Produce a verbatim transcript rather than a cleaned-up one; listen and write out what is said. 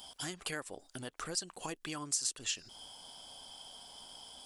I am careful, and at present quite beyond suspicion.